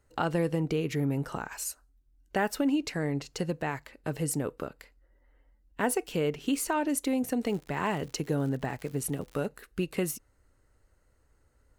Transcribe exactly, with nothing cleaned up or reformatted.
other than daydream in class. That's when he turned to the back of his notebook. As a kid, he saw it as doing something bad to go in the back of his notebook because